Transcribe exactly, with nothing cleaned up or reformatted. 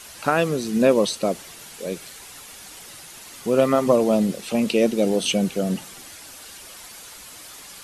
time is never stop. Like, we remember when Frankie Edgar was champion.